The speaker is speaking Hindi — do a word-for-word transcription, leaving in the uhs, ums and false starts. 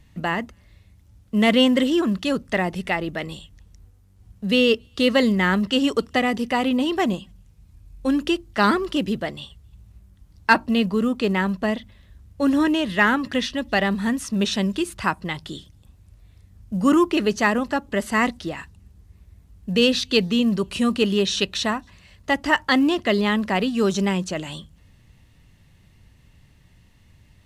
बाद नरेंद्र ही उनके उत्तराधिकारी बने। वे केवल नाम के ही उत्तराधिकारी नहीं बने, उनके काम के भी बने। अपने गुरु के नाम पर उन्होंने रामकृष्ण परमहंस मिशन की स्थापना की, गुरु के विचारों का प्रसार किया, देश के दीन दुखियों के लिए शिक्षा तथा अन्य कल्याणकारी योजनाएं चलाईं।